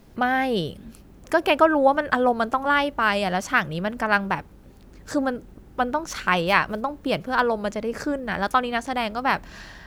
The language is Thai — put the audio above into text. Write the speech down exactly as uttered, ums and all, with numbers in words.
ไม่ก็แกก็รู้ว่ามันอารมณ์มันต้องไล่ไปอ่ะแล้วฉากนี้มันกำลังแบบคือมันมันต้องใช้อ่ะมันต้องเปลี่ยนเพื่ออารมณ์มันจะได้ขึ้นนะแล้วตอนนี้นักแสดงก็แบบ